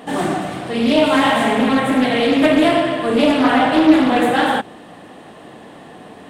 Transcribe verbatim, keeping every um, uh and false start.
तो ये हमारा असाइनमेंट से मैंने अरेंज कर दिया और ये हमारा इन नंबर्स का